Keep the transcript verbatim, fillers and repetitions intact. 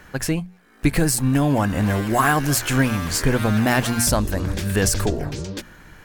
galaxy? Because no one in their wildest dreams could have imagined something this cool.